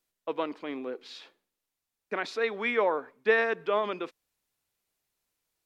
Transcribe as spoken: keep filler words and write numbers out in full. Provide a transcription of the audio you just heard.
of unclean lips. Can I say we are dead, dumb, and defiled